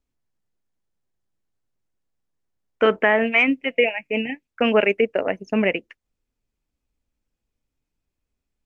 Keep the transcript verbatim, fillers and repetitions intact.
Totalmente, ¿te imaginas? Con gorrito y todo, así sombrerito.